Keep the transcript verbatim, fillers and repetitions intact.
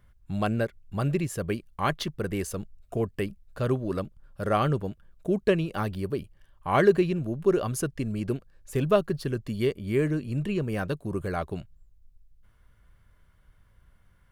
மன்னர், மந்திரி சபை, ஆட்சிப் பிரதேசம், கோட்டை, கருவூலம், இராணுவம், கூட்டணி ஆகியவை ஆளுகையின் ஒவ்வொரு அம்சத்தின் மீதும் செல்வாக்குச் செலுத்திய ஏழு இன்றியமையாத கூறுகளாகும்.